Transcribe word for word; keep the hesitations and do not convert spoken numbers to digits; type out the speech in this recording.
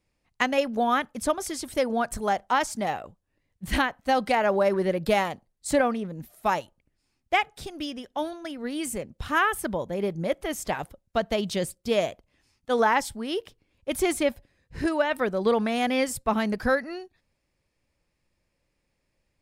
And they want, it's almost as if they want to let us know that they'll get away with it again. So don't even fight. That can be the only reason possible they'd admit this stuff, but they just did. The last week, it's as if whoever the little man is behind the curtain